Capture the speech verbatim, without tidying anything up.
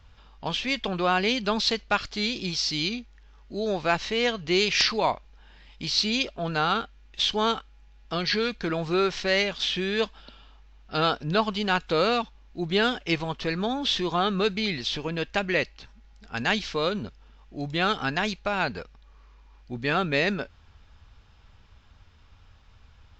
Ensuite, on doit aller dans cette partie ici où on va faire des choix. Ici, on a soit un jeu que l'on veut faire sur un ordinateur ou bien éventuellement sur un mobile, sur une tablette, un iPhone ou bien un iPad ou bien même